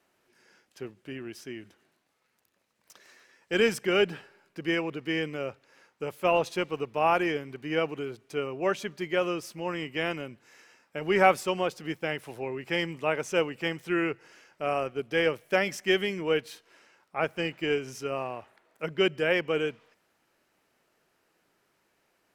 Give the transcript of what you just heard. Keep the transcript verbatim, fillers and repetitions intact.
to be received. It is good to be able to be in the, the fellowship of the body and to be able to, to worship together this morning again. And, and we have so much to be thankful for. We came, like I said, we came through uh, the day of Thanksgiving, which I think is uh, a good day, but it